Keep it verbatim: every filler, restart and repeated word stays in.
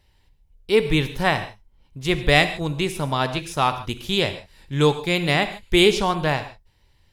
एह् बिरथा ऐ जे बैंक उं'दी समाजिक साख दिक्खियै लोकें नै पेश औंदा ऐ।